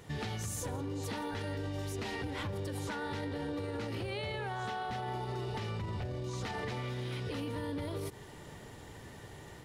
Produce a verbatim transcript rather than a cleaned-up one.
Sometimes you have to find a new hero, even if